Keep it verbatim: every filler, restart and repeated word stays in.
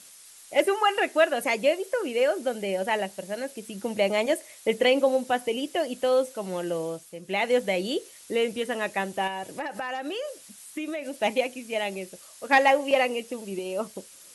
Es un buen recuerdo, o sea, yo he visto videos donde, o sea, las personas que sí cumplen años les traen como un pastelito y todos como los empleados de allí le empiezan a cantar. Pa- Para mí sí me gustaría que hicieran eso. Ojalá hubieran hecho un video.